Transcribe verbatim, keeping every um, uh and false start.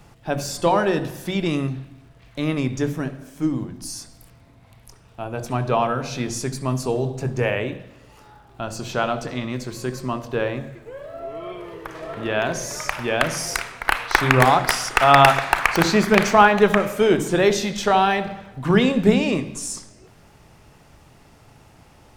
have started feeding Annie different foods. Uh, that's my daughter. She is six months old today. Uh, so shout out to Annie. It's her six-month day. Yes, yes. She rocks. Uh, so she's been trying different foods. Today she tried green beans.